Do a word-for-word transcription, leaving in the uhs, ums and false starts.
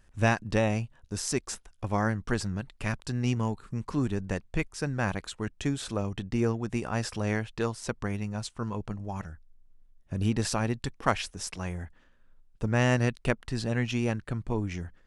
That day, the sixth of our imprisonment, Captain Nemo concluded that Pix and Maddox were too slow to deal with the ice layer still separating us from open water, and he decided to crush this layer. The man had kept his energy and composure,